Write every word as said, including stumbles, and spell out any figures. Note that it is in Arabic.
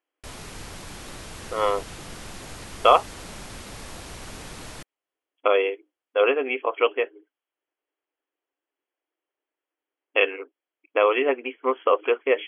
اه صح. طيب دولتك دي في افريقيا؟ حلو. دولتك دي في نص افريقيا،